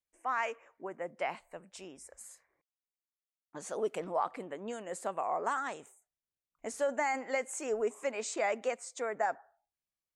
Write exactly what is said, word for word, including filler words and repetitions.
with the death of Jesus, so we can walk in the newness of our life. And so then, let's see, we finish here. I get stirred up.